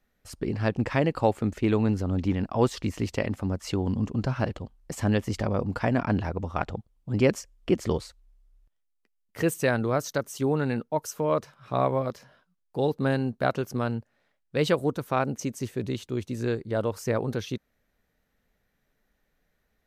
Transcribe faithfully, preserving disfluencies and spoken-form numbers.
Es beinhalten keine Kaufempfehlungen, sondern dienen ausschließlich der Information und Unterhaltung. Es handelt sich dabei um keine Anlageberatung. Und jetzt geht's los. Christian, du hast Stationen in Oxford, Harvard, Goldman, Bertelsmann. Welcher rote Faden zieht sich für dich durch diese ja doch sehr unterschiedlichen